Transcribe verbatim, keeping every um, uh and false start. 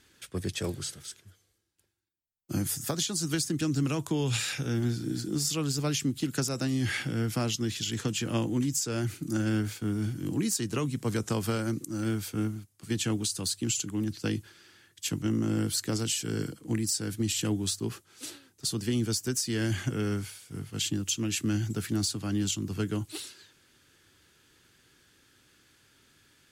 w powiecie augustowskim? W dwa tysiące dwudziestym piątym roku zrealizowaliśmy kilka zadań ważnych, jeżeli chodzi o ulice, ulice i drogi powiatowe w powiecie augustowskim. Szczególnie tutaj chciałbym wskazać ulicę w mieście Augustów. To są dwie inwestycje. Właśnie otrzymaliśmy dofinansowanie z Rządowego